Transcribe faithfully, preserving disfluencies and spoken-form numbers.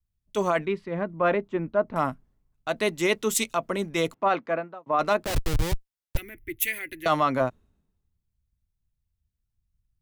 ਤੁਹਾਡੀ ਸਿਹਤ ਬਾਰੇ ਚਿੰਤਤ ਹਾਂ ਅਤੇ ਜੇ ਤੁਸੀਂ ਆਪਣੀ ਦੇਖਭਾਲ ਕਰਨ ਦਾ ਵਾਅਦਾ ਕਰਦੇ ਹੋ ਤਾਂ ਮੈਂ ਪਿੱਛੇ ਹਟ ਜਾਵਾਂਗਾ।